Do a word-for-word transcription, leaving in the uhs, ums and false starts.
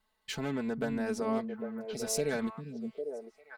és ha nem lenne benne ez a, ez a szerelmi